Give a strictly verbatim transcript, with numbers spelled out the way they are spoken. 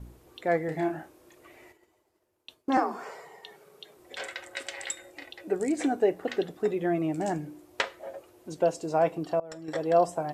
Geiger counter. Now, the reason that they put the depleted uranium in, as best as I can tell, or anybody else that I